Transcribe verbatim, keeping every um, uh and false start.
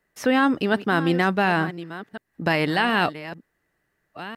מסוים, אם את מאמינה באלה,